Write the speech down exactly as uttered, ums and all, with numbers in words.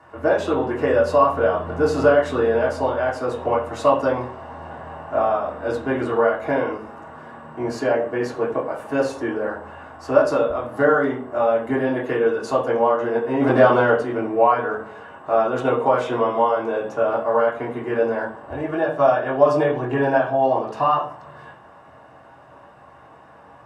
Eventually we'll decay that soffit out, but this is actually an excellent access point for something uh, as big as a raccoon. You can see I can basically put my fist through there. So that's a, a very uh, good indicator that something larger, and even down there it's even wider. Uh, there's no question in my mind that uh, a raccoon could get in there. And even if uh, it wasn't able to get in that hole on the top,